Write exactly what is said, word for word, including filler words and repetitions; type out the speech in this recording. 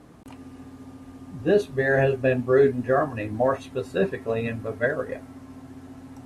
This beer has been brewed in Germany, more specifically in Bavaria.